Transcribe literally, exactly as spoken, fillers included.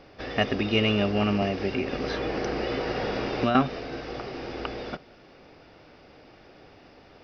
at the beginning of one of my videos. Well,